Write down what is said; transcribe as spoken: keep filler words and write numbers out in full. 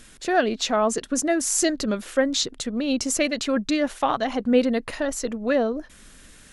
Surely, Charles, it was no symptom of friendship to me to say that your dear father had made an accursed will.